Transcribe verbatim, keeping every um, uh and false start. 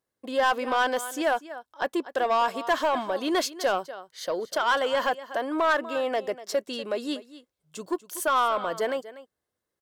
विमानस्य अतिप्रवाहितः मलिनश्च शौचालयः तन्मार्गेण गच्छति मयि जुगुप्सामजनै।